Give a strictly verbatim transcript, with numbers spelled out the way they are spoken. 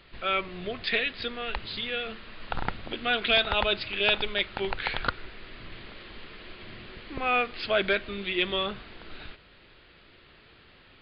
ähm, Motelzimmer hier mit meinem kleinen Arbeitsgerät im MacBook. Mal zwei Betten wie immer.